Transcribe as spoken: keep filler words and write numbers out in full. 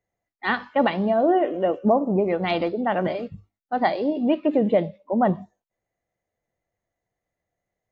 Đó, các bạn nhớ được bốn dữ liệu này để chúng ta có để có thể viết cái chương trình của mình.